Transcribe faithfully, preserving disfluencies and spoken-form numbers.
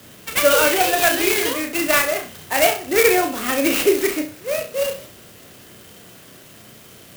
तो अभी हम लोग अभी ड्यूटी जा रहे हैं। अरे देख रहे हो भाग रही है।